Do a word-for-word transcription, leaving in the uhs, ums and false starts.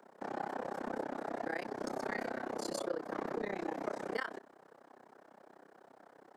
Right? It's just really cool. Very nice. Yeah.